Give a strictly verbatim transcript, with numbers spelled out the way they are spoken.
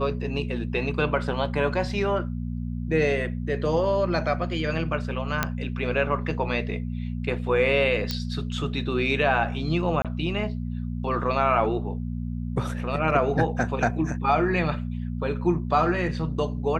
el técnico del Barcelona, creo que ha sido de, de toda la etapa que lleva en el Barcelona el primer error que comete, que fue sustituir a Íñigo Martínez por Ronald Araujo. Ronald Araujo fue el culpable, fue el culpable de esos dos goles